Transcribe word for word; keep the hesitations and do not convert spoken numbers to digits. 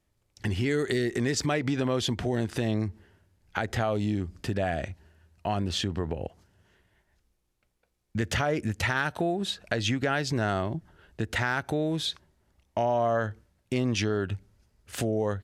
And here, is, and this might be the most important thing I tell you today on the Super Bowl. The tight, the tackles, as you guys know, the tackles are injured for